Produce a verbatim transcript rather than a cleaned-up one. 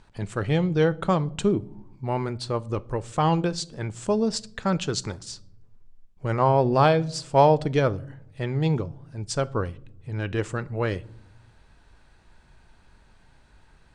And for him there come, too, moments of the profoundest and fullest consciousness, when all lives fall together and mingle and separate in a different way.